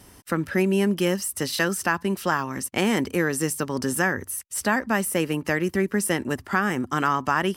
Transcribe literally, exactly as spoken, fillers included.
From premium gifts to show-stopping flowers and irresistible desserts, start by saving thirty-three percent with Prime on all body